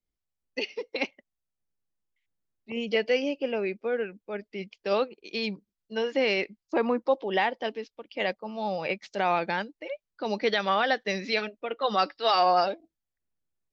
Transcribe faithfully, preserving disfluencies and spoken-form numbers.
Y yo te dije que lo vi por, por TikTok y no sé, fue muy popular, tal vez porque era como extravagante, como que llamaba la atención por cómo actuaba.